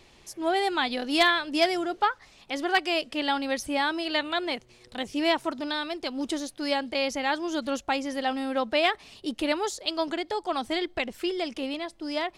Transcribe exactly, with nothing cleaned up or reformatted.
nueve de mayo, día, día de Europa. Es verdad que, que la Universidad Miguel Hernández recibe afortunadamente muchos estudiantes Erasmus de otros países de la Unión Europea y queremos en concreto conocer el perfil del que viene a estudiar